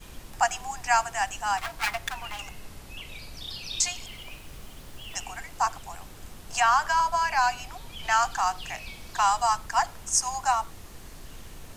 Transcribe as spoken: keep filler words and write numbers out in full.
பதிமூன்றாவது அதிகாரம் அடக்கமுடைமை. இந்த குறள் பார்க்க போறோம். யாகாவாராயினும் நா காக்க, காவாக்கால் சோகா